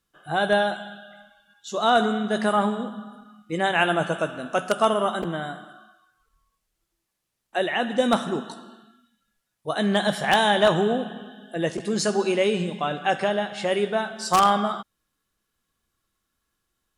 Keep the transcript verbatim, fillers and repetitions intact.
هذا سؤال ذكره بناء على ما تقدم. قد تقرر أن العبد مخلوق، وأن أفعاله التي تنسب إليه يقال أكل، شرب، صام،